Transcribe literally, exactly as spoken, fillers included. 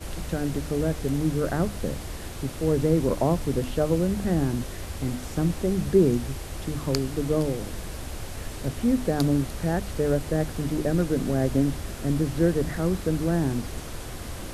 took time to collect, and we were out there before they were off with a shovel and pan and something big to hold the gold. A few families packed their effects into emigrant wagons and deserted house and land.